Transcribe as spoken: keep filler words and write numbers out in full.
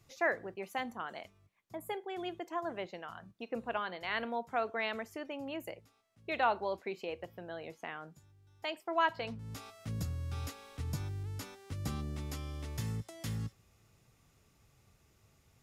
shirt with your scent on it, and simply leave the television on. You can put on an animal program or soothing music. Your dog will appreciate the familiar sounds. Thanks for watching!